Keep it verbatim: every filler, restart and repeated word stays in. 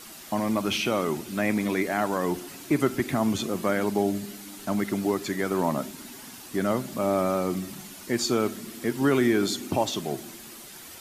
on another show, namely Arrow, if it becomes available and we can work together on it. You know, uh, it's a, it really is possible.